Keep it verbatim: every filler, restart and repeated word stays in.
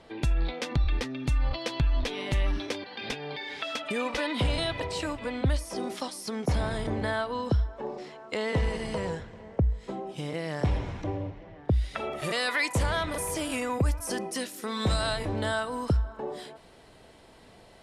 Yeah. You've been here, but you've been missing for some time now. Yeah, yeah. Every time I see you, it's a different vibe now.